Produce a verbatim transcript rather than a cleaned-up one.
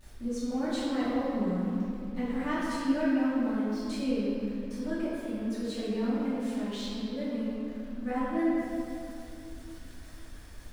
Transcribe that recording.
It is more to my old mind, and perhaps to your young mind too, to look at things which are young and fresh and living, rather than